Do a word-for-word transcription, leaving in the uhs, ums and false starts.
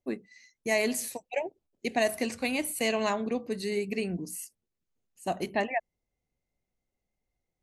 Fui. E aí eles foram e parece que eles conheceram lá um grupo de gringos, só- italianos.